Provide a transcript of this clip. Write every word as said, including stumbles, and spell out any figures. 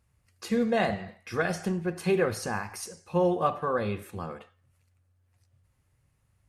Two men dressed in potato sacks pull a parade float.